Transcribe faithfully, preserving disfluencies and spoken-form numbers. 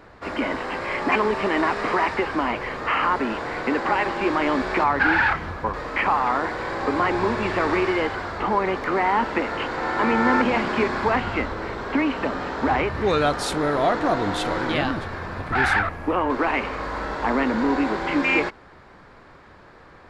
Against. Not only can I not practice my hobby in the privacy of my own garden or car, but my movies are rated as pornographic. I mean, let me ask you a question. Three Stones, right? Well, that's where our problem started. Yeah. Right? The producer. Well, right. I ran a movie with two chicks.